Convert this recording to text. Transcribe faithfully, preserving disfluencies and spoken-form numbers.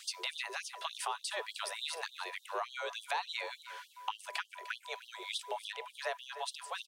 increasing dividends, that's completely fine too, because they're using that money to grow the value of the company, making it more useful, more valuable, because they're buying more stuff with it.